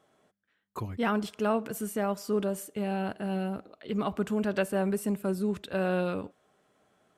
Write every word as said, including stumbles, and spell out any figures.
Korrekt. Ja, und ich glaube, es ist ja auch so, dass er äh, eben auch betont hat, dass er ein bisschen versucht, äh,